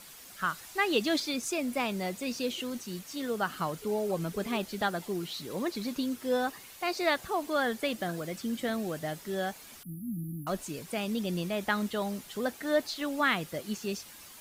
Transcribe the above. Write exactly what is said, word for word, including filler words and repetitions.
好，那也就是现在呢，这些书籍记录了好多我们不太知道的故事，我们只是听歌，但是呢，透过这本《我的青春我的歌》，了解在那个年代当中，除了歌之外的一些